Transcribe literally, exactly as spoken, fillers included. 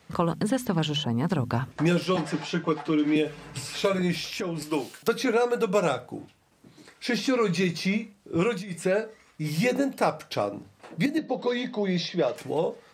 ze Stowarzyszenia Droga. Miażdżący przykład, który mnie szalenie ściął z nóg. Docieramy do baraku. Sześcioro dzieci, rodzice, jeden tapczan. W jednym pokoiku jest światło.